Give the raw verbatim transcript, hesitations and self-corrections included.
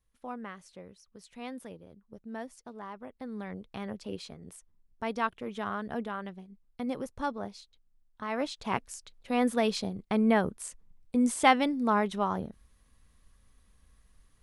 Four Masters was translated with most elaborate and learned annotations by Doctor John O'Donovan, and it was published, Irish text, translation, and notes, in seven large volumes.